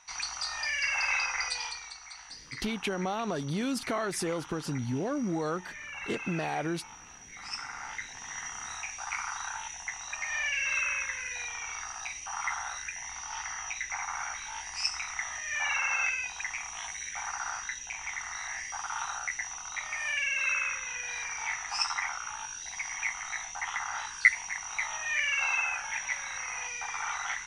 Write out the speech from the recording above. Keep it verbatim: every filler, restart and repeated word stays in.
Teacher Mom, a used car salesperson, your work, it matters.